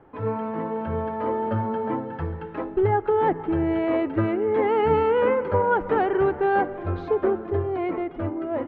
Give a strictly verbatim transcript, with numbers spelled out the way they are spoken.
Pleacă-te de mă sărută și du-te de te